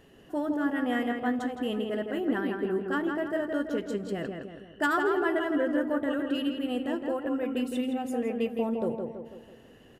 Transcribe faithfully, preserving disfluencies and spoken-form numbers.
Phone ద్వారా న్యాయ పంచాయతీ ఎన్నికలపై నాయకులు కార్యకర్తలతో చర్చించారు. కావలి మండలం రుద్రకోటలో టీడీపీ నేత కోటంరెడ్డి శ్రీనివాసరెడ్డి ఫోన్తో